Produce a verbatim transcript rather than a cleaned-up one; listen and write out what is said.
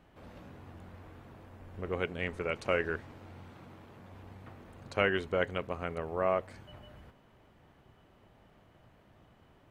I'm gonna go ahead and aim for that tiger. The tiger's backing up behind the rock.